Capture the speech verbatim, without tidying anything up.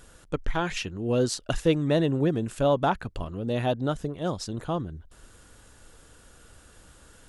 But passion was a thing men and women fell back upon when they had nothing else in common.